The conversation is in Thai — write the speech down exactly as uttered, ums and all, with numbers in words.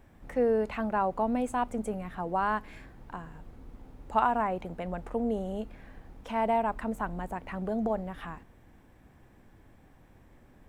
คือทางเราก็ไม่ทราบจริงๆนะคะว่าเพราะอะไรถึงเป็นวันพรุ่งนี้แค่ได้รับคำสั่งมาจากทางเบื้องบนนะคะ